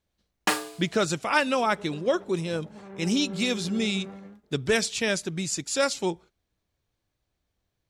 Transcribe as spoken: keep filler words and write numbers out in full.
Because if I know I can work with him and he gives me the best chance to be successful,